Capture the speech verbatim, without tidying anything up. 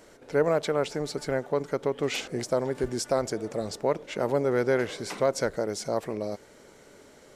Trebuie în același timp să ținem cont că totuși există anumite distanțe de transport și având în vedere și situația care se află la